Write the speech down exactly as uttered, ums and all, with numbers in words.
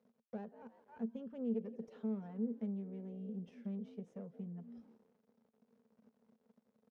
But I think when you give it the time and you really entrench yourself in the